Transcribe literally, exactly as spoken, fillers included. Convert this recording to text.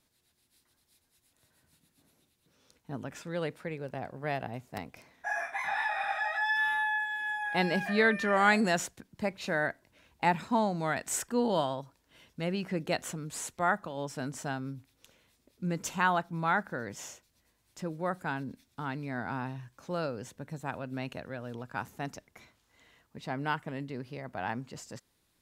And it looks really pretty with that red, I think. And if you're drawing this p picture at home or at school, maybe you could get some sparkles and some metallic markers to work on on your uh, clothes, because that would make it really look authentic, which I'm not going to do here, but I'm just a